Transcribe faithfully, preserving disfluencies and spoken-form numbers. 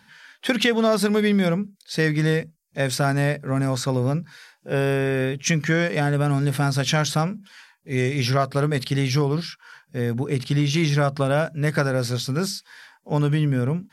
Türkiye buna hazır mı bilmiyorum. Sevgili efsane Ronnie O'Sullivan. Ee, çünkü yani ben OnlyFans açarsam e, icraatlarım etkileyici olur. E, bu etkileyici icraatlara ne kadar hazırsınız onu bilmiyorum.